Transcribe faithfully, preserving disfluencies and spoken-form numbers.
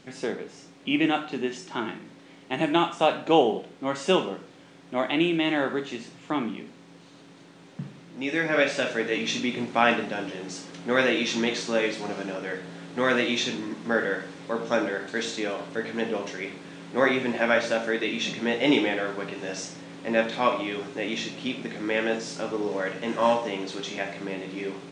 their service, even up to this time, and have not sought gold, nor silver, nor any manner of riches from you. Neither have I suffered that you should be confined in dungeons, nor that you should make slaves one of another, nor that you should murder, or plunder, or steal, or commit adultery, nor even have I suffered that you should commit any manner of wickedness, and have taught you that you should keep the commandments of the Lord in all things which he hath commanded you.